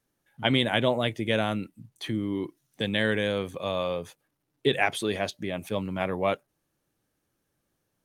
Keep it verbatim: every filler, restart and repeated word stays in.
I mean, I don't like to get on to the narrative of it absolutely has to be on film no matter what.